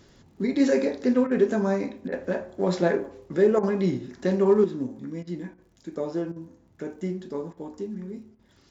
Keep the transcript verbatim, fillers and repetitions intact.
weekdays I get ten dollar that time I that that was like very long already ten dollars you know imagine ah two thousand thirteen two thousand fourteen maybe